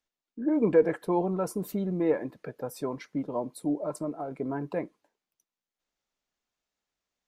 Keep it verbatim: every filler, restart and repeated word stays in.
Lügendetektoren lassen viel mehr Interpretationsspielraum zu, als man allgemein denkt.